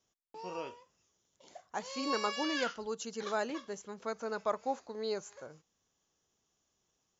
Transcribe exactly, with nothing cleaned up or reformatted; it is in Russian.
афина могу ли я получить инвалидность в мфц на парковку места